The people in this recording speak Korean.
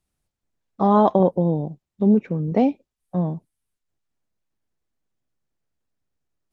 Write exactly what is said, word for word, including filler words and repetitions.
아, 어, 어. 너무 좋은데? 어.